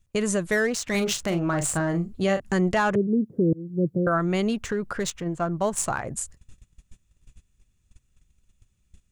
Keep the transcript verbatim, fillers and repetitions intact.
It is a very strange thing, my son, yet undoubtedly true that there are many true Christians on both sides.